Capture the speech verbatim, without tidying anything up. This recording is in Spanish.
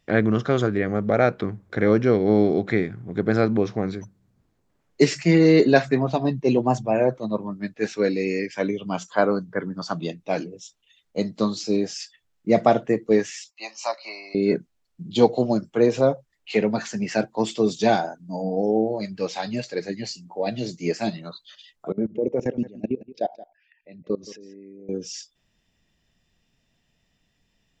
En algunos casos saldría más barato, creo yo, o, o qué, o qué pensás vos, Juanse. Es que lastimosamente lo más barato normalmente suele salir más caro en términos ambientales. Entonces, y aparte, pues piensa que yo como empresa quiero maximizar costos ya, no en dos años, tres años, cinco años, diez años. A mí me importa ser millonario ya. Entonces,